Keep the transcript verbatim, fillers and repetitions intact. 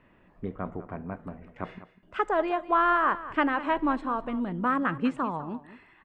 มีความผูกพันมากมายครับถ้าจะเรียกว่าคณะแพทย์มช.เป็นเหมือนบ้านหลังที่สอง